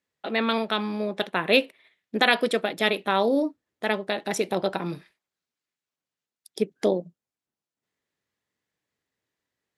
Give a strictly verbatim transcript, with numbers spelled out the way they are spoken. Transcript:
Kalau memang kamu tertarik, entar aku coba cari tahu, entar aku ka kasih tahu ke kamu. Gitu.